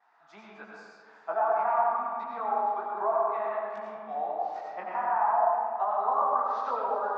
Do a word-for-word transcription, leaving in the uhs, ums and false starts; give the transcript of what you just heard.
Jesus about how he deals with broken people and how uh, love restores